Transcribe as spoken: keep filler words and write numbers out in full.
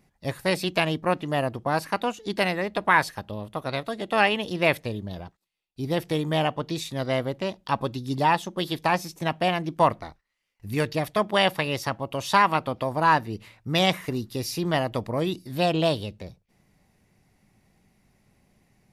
Εχθές ήταν η πρώτη μέρα του Πάσχατος, ήταν δηλαδή το Πάσχατο αυτό καθ' αυτό και τώρα είναι η δεύτερη μέρα. Η δεύτερη μέρα από τι συνοδεύεται? Από την κοιλιά σου που έχει φτάσει στην απέναντι πόρτα. Διότι αυτό που έφαγες από το Σάββατο το βράδυ μέχρι και σήμερα το πρωί δεν λέγεται.